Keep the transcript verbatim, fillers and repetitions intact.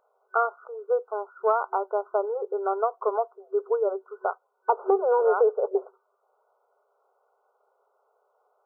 infliger ton choix à ta famille et maintenant comment tu te débrouilles avec tout ça. Absolument. Voilà.